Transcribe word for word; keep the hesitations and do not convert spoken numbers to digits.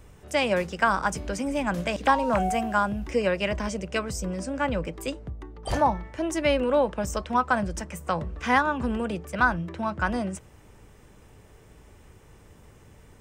제 열기가 아직도 생생한데 기다리면 언젠간 그 열기를 다시 느껴볼 수 있는 순간이 오겠지? 어머, 편집의 힘으로 벌써 동학관에 도착했어. 다양한 건물이 있지만 동학관은